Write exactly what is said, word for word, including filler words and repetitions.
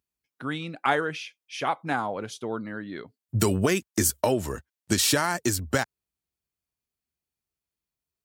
Green Irish. Shop now at a store near you. The wait is over. The Chi is back.